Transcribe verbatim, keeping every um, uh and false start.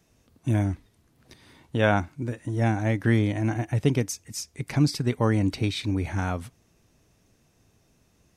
Yeah. Yeah. The, yeah, I agree. And I, I think it's, it's, it comes to the orientation we have